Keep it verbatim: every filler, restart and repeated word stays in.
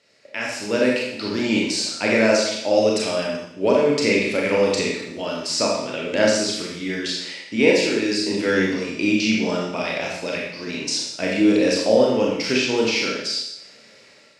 Athletic greens. I get asked all the time what I would take if I could only take one supplement. I've been asked this for years. The answer is invariably A G one by Athletic Greens. I view it as all-in-one nutritional insurance.